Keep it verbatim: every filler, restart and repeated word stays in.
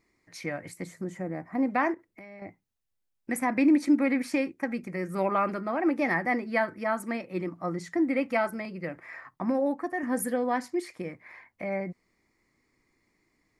açıyor. İşte şunu şöyle. Hani ben e, mesela benim için böyle bir şey tabii ki de zorlandığımda var ama genelde hani ya- yazmaya elim alışkın. Direkt yazmaya gidiyorum. Ama o o kadar hazıra ulaşmış ki. e,